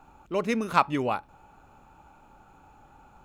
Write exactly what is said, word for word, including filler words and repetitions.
รถที่มึงขับอยู่อ่ะ